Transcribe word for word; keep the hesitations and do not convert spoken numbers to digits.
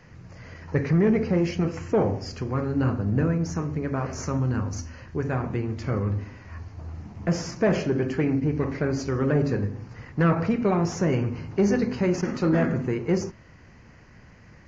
The communication of thoughts to one another, knowing something about someone else without being told, especially between people closely related. Now, people are saying, is it a case of telepathy? Is